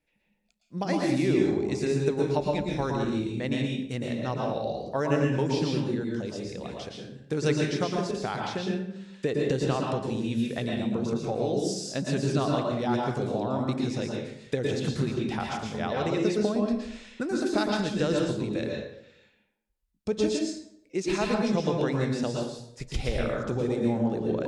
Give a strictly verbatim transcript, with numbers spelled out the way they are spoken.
My view is that the Republican Party, many in it, not all, are in an emotionally weird place in the election. There's like the Trumpist faction that does not believe any numbers or polls, and so does not like react with alarm because like they're just completely detached from reality at this point. Then there's a faction that does believe it, but just is having trouble bringing themselves to care the way they normally would.